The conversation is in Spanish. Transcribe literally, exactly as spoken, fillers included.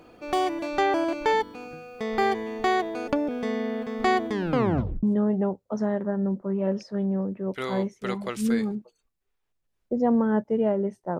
No, no, o sea, de verdad no podía el sueño, yo Pero, pero cabeceaba. ¿cuál fue? No, se llama teoría del Estado.